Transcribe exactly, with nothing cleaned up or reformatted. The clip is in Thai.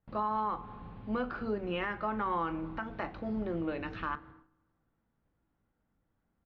ก็เมื่อคืนนี้ก็นอนตั้งแต่ทุ่มหนึ่งเลยนะคะ